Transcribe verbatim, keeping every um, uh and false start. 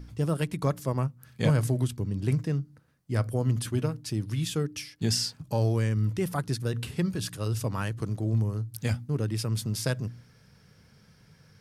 Det har været rigtig godt for mig. Ja. Nu har jeg fokus på min LinkedIn. Jeg bruger min Twitter til research. Yes. Og øhm, det har faktisk været et kæmpe skred for mig på den gode måde. Ja. Nu er der ligesom sådan sat en